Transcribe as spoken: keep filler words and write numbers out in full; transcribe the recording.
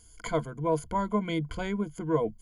covered while Spargo made play with the rope.